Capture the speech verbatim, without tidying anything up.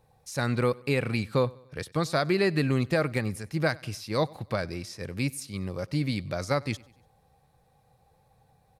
Sandro Enrico, responsabile dell'unità organizzativa che si occupa dei servizi innovativi basati